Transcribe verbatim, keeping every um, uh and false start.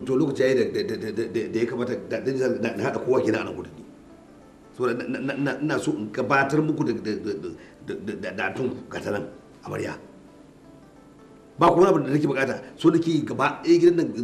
to lokaci yayi da ya kamata da na haɗa kowa kenan a nan gurin so ina so in gabatar muku da datun gata nan amarya ba kuma abin da nake bukata so nake gaba ɗaya gidan nan